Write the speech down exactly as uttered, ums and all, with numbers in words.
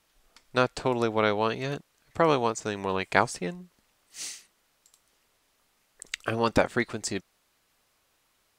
Not totally what I want yet. I probably want something more like Gaussian. I want that frequency